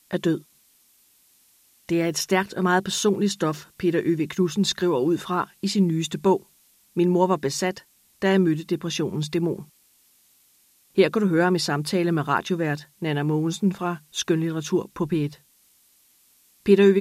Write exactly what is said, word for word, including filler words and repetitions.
er død. Det er et stærkt og meget personligt stof, Peter Øvig Knudsen skriver ud fra i sin nyeste bog. Min mor var besat, da jeg mødte depressionens dæmon. Her kan du høre ham i samtale med radiovært Nanna Mogensen fra Skønlitteratur på P et. Peter Øvig